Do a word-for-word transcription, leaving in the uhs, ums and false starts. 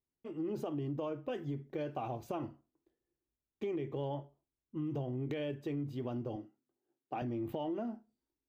五十年代畢業嘅大學生，經歷過唔同嘅政治運動，大鳴放啦、